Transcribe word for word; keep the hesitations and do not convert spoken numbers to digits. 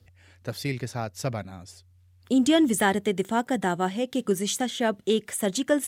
तफसील के साथ सबा नाज। इंडियन वज़ारत दिफा का दावा है कि गुज़िश्ता शब एक सर्जिकल